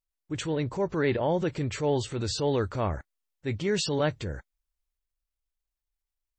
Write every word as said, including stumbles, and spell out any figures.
which will incorporate all the controls for the solar car, the gear selector,